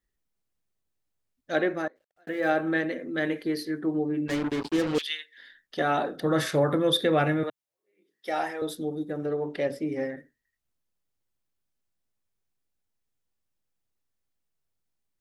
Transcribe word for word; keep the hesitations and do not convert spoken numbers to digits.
अरे भाई, अरे यार, मैंने मैंने केसरी टू मूवी नहीं देखी है। मुझे क्या, थोड़ा शॉर्ट में उसके बारे में बता, क्या है उस मूवी के अंदर, वो कैसी है?